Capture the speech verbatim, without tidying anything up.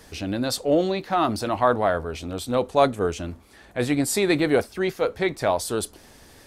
And this only comes in a hardwire version. There's no plugged version. As you can see, they give you a three foot pigtail. So there's